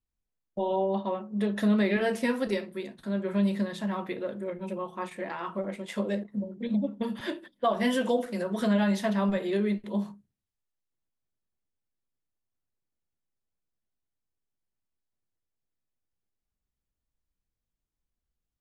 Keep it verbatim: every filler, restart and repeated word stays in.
哦，好吧，就可能每个人的天赋点不一样，可能比如说你可能擅长别的，比如说什么滑雪啊，或者说球类，可能老天是公平的，不可能让你擅长每一个运动。